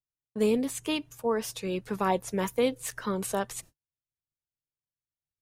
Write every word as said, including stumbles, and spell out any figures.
Landscape forestry provides methods, concepts,